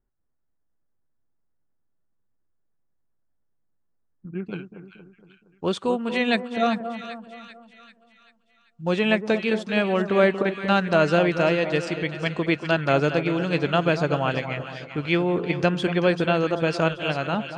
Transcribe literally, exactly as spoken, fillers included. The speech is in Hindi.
बिल्कुल। उसको मुझे नहीं लगता मुझे नहीं लगता कि उसने वॉल्टर वाइट को इतना अंदाजा भी था, या जेसी पिंकमैन को भी इतना अंदाजा था कि वो लोग इतना पैसा कमा लेंगे, क्योंकि वो एकदम से उनके पास इतना ज्यादा पैसा आने लगा था।